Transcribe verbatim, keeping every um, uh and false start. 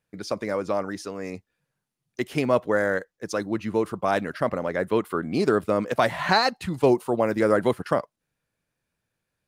to something I was on recently, it came up where it's like, would you vote for Biden or Trump? And I'm like, I'd vote for neither of them. If I had to vote for one or the other, I'd vote for Trump.